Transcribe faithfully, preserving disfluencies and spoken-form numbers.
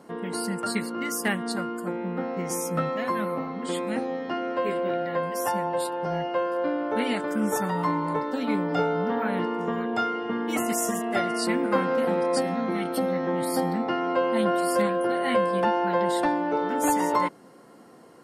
Çiftli Selçuk Kapılı dizisinde rol almış ve birbirlerini sevmişler ve yakın zamanlarda yollarını ayırdılar. Biz de sizler için Hadi Erçel'in ve Kerem Bürsin'in en güzel ve en yeni paylaşımlarını sizler